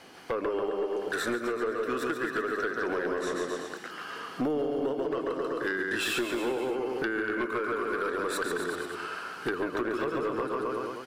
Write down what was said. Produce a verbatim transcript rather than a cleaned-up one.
あのですね、皆さん気をつけていただきたいと思います。もう間もなく、えー、立春を、えー、迎えるわけでありますけど、えー、本当に春がまだ